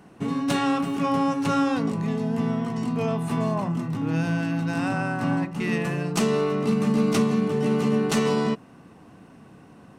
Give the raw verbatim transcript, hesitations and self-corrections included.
Not for long, but for the bread I guess.